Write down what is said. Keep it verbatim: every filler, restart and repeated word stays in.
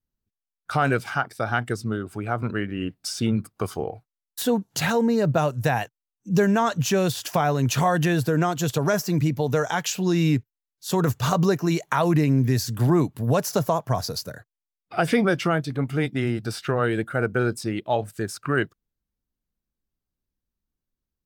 kind of hack the hackers move we haven't really seen before. So tell me about that. They're not just filing charges. They're not just arresting people. They're actually sort of publicly outing this group. What's the thought process there? I think they're trying to completely destroy the credibility of this group.